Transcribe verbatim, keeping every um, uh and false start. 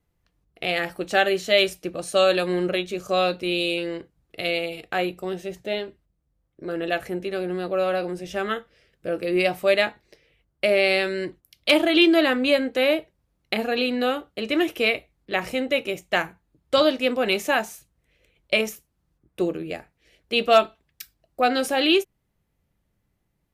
eh, a escuchar D Js tipo Solomon, Richie Hotting, eh, ay, ¿cómo es este? Bueno, el argentino que no me acuerdo ahora cómo se llama, pero que vive afuera. Eh, es re lindo el ambiente, es re lindo. El tema es que la gente que está todo el tiempo en esas es turbia. Tipo, cuando salís